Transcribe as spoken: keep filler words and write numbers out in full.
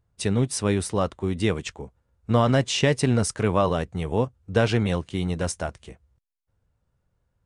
тянуть свою сладкую девочку, но она тщательно скрывала от него даже мелкие недостатки.